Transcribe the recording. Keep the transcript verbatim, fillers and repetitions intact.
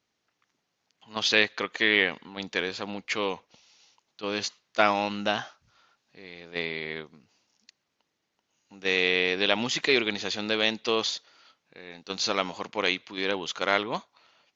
No sé, creo que me interesa mucho toda esta onda eh, de, de, de la música y organización de eventos. Eh, entonces a lo mejor por ahí pudiera buscar algo.